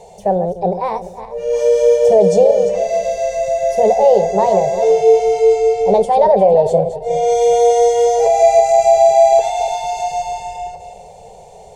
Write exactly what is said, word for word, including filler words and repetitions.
from an F to a G to an A minor, and then try another variation.